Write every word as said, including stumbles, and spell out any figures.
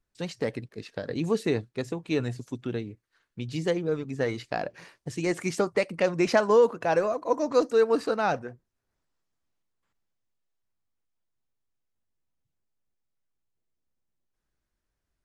Questões técnicas, cara. E você? Quer ser o quê nesse futuro aí? Me diz aí, meu amigo Isaías, cara. Assim, essa questão técnica me deixa louco, cara. Eu, como que eu tô emocionado?